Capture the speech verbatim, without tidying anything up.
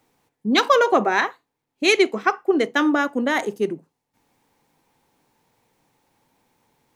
Nyokoloko ba heedi ko hakkunde Tambacounda e Kédougou.